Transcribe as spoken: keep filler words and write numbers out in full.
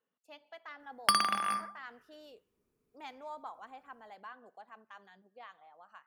เช็คไปตามระบบก็ตามที่แมนนวลบอกว่าให้ทำอะไรบ้างหนูก็ทำตามนั้นทุกอย่างแล้วอะค่ะ